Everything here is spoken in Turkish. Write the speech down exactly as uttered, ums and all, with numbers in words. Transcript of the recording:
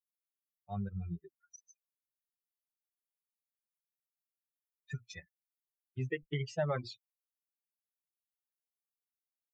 Bandırma mıydı burası? Türkçe. Bizdeki bilgisayar mühendisliği